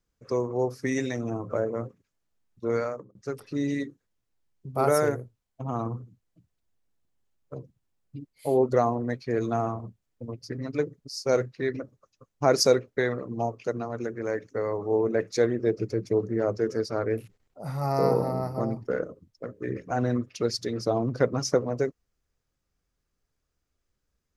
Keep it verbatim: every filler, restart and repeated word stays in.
तो वो फील नहीं आ पाएगा, जो यार मतलब कि बात पूरा। सही है। हाँ, वो ग्राउंड में खेलना, मतलब सर के, हर सर पे मॉक करना, मतलब लाइक वो लेक्चर ही देते थे जो भी आते थे सारे। तो हाँ हाँ उन हाँ। पे अनइंटरेस्टिंग साउंड करना सब, मतलब